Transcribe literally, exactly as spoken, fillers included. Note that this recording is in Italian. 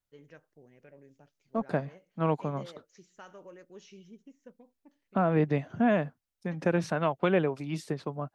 del Giappone, però lui in Ok, particolare, non lo ed conosco. è fissato con le cucine, insomma. Ah, Quindi, vedi, eh, è interessante. No, quelle le ho viste, insomma.